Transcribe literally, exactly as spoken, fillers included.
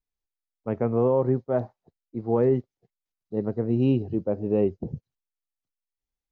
Mae ganddo fo rywbeth i ddweud, neu mae ganddi hi rywbeth i ddeud.